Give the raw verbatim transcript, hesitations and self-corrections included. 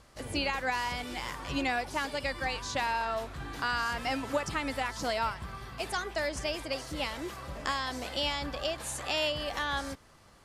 C DAD Run, you know, it sounds like a great show. Um, and what time is it actually on? It's on Thursdays at eight p m Um, and it's a... Um